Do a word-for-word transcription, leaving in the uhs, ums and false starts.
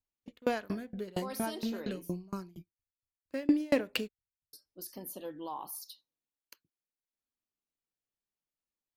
It were me belen logo money. Pe miero che was considered lost.